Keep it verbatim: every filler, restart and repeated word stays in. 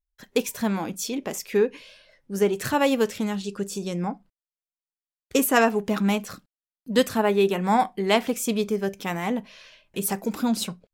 extrêmement utile parce que vous allez travailler votre énergie quotidiennement et ça va vous permettre de travailler également la flexibilité de votre canal et sa compréhension.